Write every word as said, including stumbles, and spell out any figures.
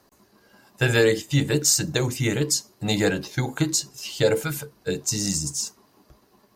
Tadregt tidet seddaw tiret, nger-d tuket, tkerfef d tizizet.